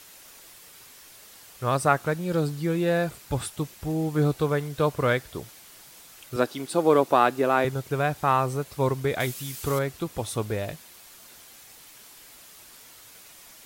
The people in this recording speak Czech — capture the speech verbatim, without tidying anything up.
No a základní rozdíl je v postupu vyhotovení toho projektu. Zatímco Vodopád dělá jednotlivé fáze tvorby í té projektu po sobě,